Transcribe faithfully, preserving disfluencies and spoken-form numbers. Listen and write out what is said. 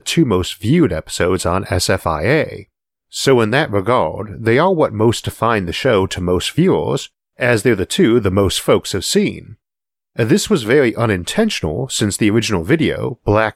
two most viewed episodes on S F I A. So in that regard, they are what most define the show to most viewers, as they're the two the most folks have seen. This was very unintentional since the original video, Black